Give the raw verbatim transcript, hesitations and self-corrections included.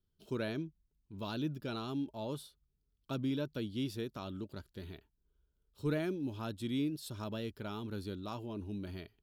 خُریم، والد کا نام اوس، قبیلہ طیّ سے تعلق رکھتے ہیں۔ خُریم مہاجرین صحابۂ کرام رضی اللہ عنھم میں ہیں۔